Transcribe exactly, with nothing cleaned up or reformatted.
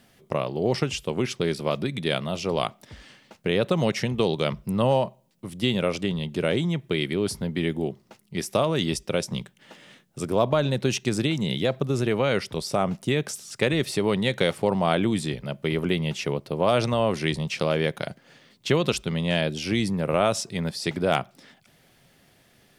про лошадь, что вышла из воды, где она жила. При этом очень долго, но в день рождения героини появилась на берегу и стала есть тростник. С глобальной точки зрения я подозреваю, что сам текст, скорее всего, некая форма аллюзии на появление чего-то важного в жизни человека. Чего-то, что меняет жизнь раз и навсегда.